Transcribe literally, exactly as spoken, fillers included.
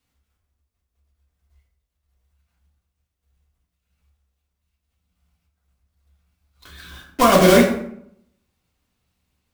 Bueno, pero hay